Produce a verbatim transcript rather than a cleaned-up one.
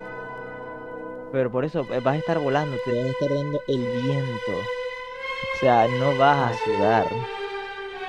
Pero por eso eh, vas a estar volando, te va a estar dando el viento. O sea, no vas a sudar.